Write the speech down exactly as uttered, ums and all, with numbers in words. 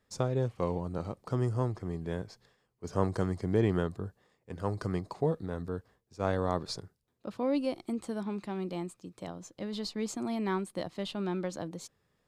Side info on the upcoming homecoming dance with homecoming committee member and homecoming court member Zaya Robertson. Before we get into the homecoming dance details, it was just recently announced the official members of the